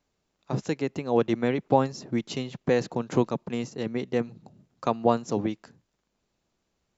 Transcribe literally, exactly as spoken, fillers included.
after getting our demerit points we changed pest control companies and made them come once a week